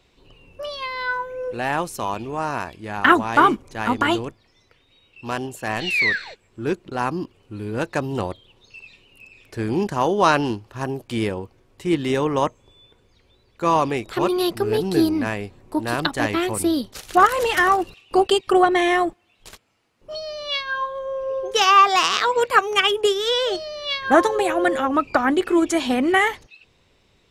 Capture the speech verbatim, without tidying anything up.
แล้วสอนว่าอย่าไว้ใจมนุษย์มันแสนสุดลึกล้ำเหลือกำหนดถึงเถาวัลย์พันเกี่ยวที่เลี้ยวรถก็ไม่คดเหมือนหนึ่งในน้ำใจคนว้ายไม่เอากุ๊กกิ๊กกลัวแมวแย่แล้วทำไงดีเราต้องไม่เอามันออกมาก่อนที่ครูจะเห็นนะ